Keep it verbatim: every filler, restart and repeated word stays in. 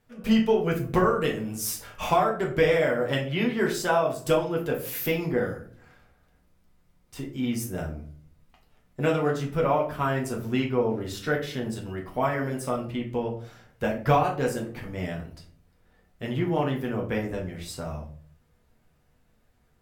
People with burdens hard to bear, and you yourselves don't lift a finger to ease them. In other words, you put all kinds of legal restrictions and requirements on people that God doesn't command, and you won't even obey them yourself.